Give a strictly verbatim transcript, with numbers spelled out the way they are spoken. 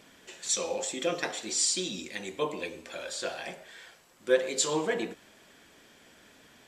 sauce. You don't actually see any bubbling per se, but it's already